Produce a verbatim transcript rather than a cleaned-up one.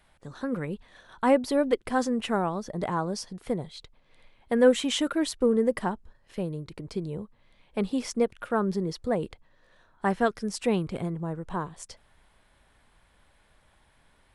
Still hungry, I observed that Cousin Charles and Alice had finished, and though she shook her spoon in the cup, feigning to continue, and he snipped crumbs in his plate, I felt constrained to end my repast.